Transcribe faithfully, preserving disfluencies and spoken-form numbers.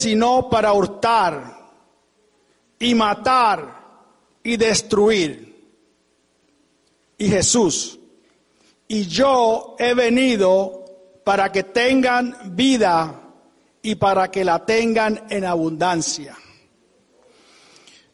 sino para hurtar y matar y destruir. Y Jesús, y yo he venido para que tengan vida y para que la tengan en abundancia.